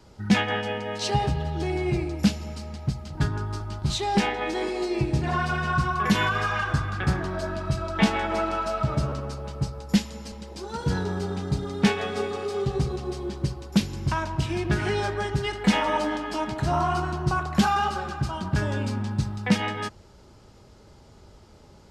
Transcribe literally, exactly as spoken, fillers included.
Gently, gently now. Ooh, I keep hearing you calling, my calling, my calling, my name.